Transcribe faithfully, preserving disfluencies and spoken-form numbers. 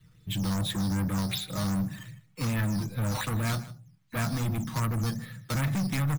balance, young adults, um, and uh, so that that may be part of it. But I think the other